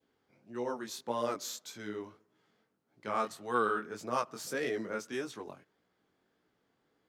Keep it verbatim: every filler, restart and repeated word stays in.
your response to God's word is not the same as the Israelite.